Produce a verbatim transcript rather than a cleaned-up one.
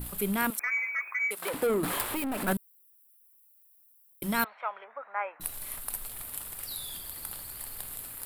ở Việt Nam nghiệp điện tử, vi mạch bán Việt Nam trong lĩnh vực này.